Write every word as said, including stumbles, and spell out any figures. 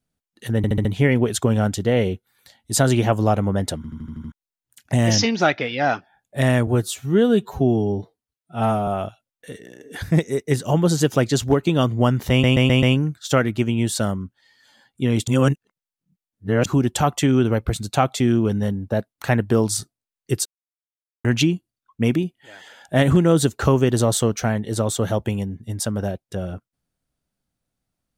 and then and hearing what's going on today, it sounds like you have a lot of momentum. And, it seems like it, yeah. And what's really cool uh, is almost as if like just working on one thing started giving you some, you know, you know, there's who to talk to, the right person to talk to, and then that kind of builds its energy, maybe. Yeah. And who knows if COVID is also trying is also helping in, in some of that uh,